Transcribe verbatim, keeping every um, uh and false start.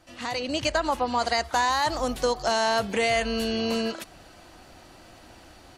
Hari ini kita mau pemotretan untuk uh, brand